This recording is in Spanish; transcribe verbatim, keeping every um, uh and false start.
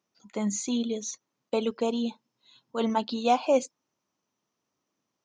utensilios, peluquería o el maquillaje